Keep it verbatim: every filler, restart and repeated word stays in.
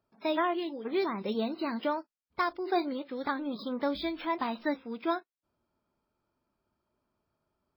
在二月五日晚的演讲中，大部分民主党女性都身穿白色服装。